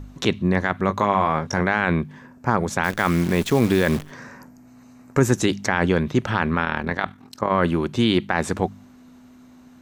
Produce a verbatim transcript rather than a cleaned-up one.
กิจนะครับแล้วก็ทางด้านภาคอุตสาหกรรมในช่วงเดือนพฤศจิกายนที่ผ่านมานะครับก็อยู่ที่ แปดสิบหก